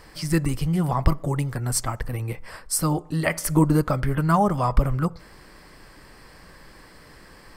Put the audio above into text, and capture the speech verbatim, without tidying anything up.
चीज़ें देखेंगे, वहाँ पर कोडिंग करना स्टार्ट करेंगे। So let's go to the computer now, और वहाँ पर हम लोग